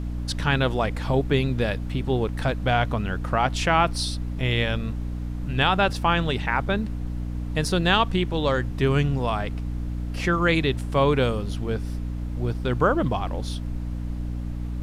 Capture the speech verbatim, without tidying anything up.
was kind of like hoping that people would cut back on their crotch shots, and now that's finally happened. And so now people are doing like curated photos with with their bourbon bottles.